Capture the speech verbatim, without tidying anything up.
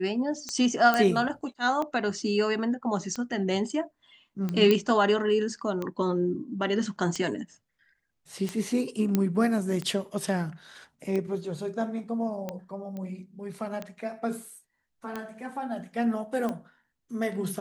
navideños. Sí, sí, a ver, no Sí. lo he escuchado, pero sí, obviamente, como se hizo tendencia, he Ujú. visto varios reels con, con varias de sus canciones. Sí, sí, sí, y muy buenas, de hecho, o sea, eh, pues yo soy también como, como muy, muy fanática, pues fanática, fanática, no, pero me gusta